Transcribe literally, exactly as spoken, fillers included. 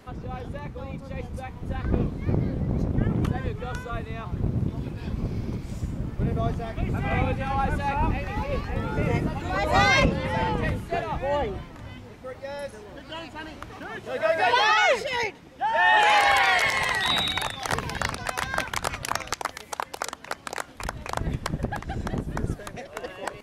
Zach, we need to chase back and tackle. Samuel, go offside now. Whatever, Isaac. Have it, Isaac. Amy, here. Amy, here. Isaac! Set up. Boy. For it, yes. Keep going, Sammy. Go, go, go, go! Shoot! Yeah!